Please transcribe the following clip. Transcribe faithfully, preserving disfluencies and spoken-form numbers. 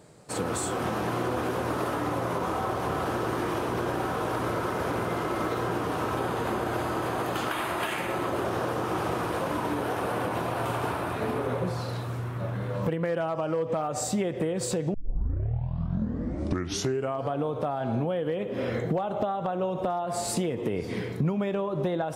Primera balota siete, segunda. Tercera balota nueve, cuarta balota siete. Número de la